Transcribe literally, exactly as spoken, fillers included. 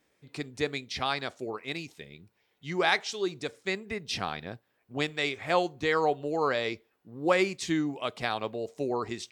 condemning China for anything. You actually defended China when they held Daryl Morey way too accountable for his